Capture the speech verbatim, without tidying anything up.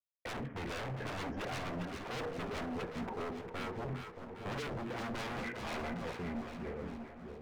Entweder können Sie einen Mikroskop zusammensetzen, Großprägung, oder sich an Wärmestrahlern orientieren.